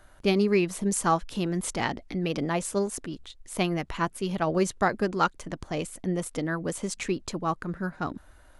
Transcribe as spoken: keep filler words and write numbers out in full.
Danny Reeves himself came instead and made a nice little speech, saying that Patsy had always brought good luck to the place and this dinner was his treat to welcome her home.